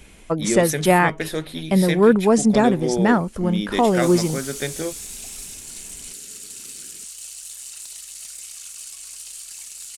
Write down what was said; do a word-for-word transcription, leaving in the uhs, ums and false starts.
E eu says sempre fui uma Jack, pessoa que and the sempre, word tipo, wasn't quando out eu of his vou mouth when me dedicar a Collie was alguma in. coisa, eu tento